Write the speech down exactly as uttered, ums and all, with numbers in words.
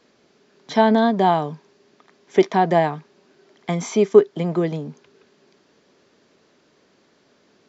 Chana Dal Fritada and Seafood